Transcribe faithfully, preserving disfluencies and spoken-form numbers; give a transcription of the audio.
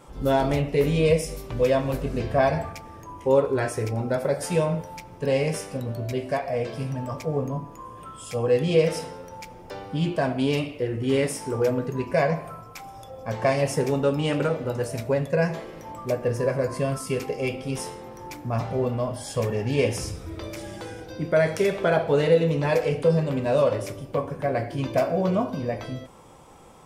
Nuevamente diez, voy a multiplicar por la segunda fracción, tres que multiplica a x menos uno sobre diez, y también el diez lo voy a multiplicar acá en el segundo miembro donde se encuentra la tercera fracción, siete x más uno sobre diez. ¿Y para qué? Para poder eliminar estos denominadores. Aquí toca acá la quinta uno y la quinta